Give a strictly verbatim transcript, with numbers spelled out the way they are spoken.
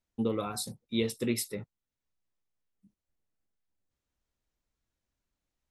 mundo lo hace y es triste.